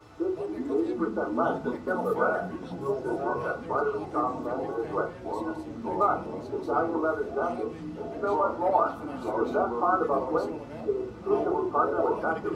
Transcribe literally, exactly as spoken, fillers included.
eighty percent less than similar brands. You'll have that slightly complimentary platform. But the value of that is nothing. It's so much more. So the best part about Quake is exclusively partner with customers.